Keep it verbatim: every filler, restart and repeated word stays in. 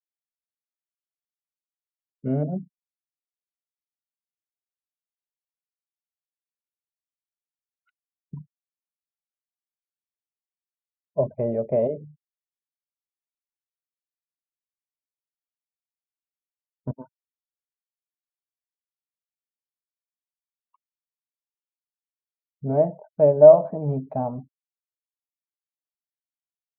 Mm, ok, ok. Ujú. No es reloj ni cam.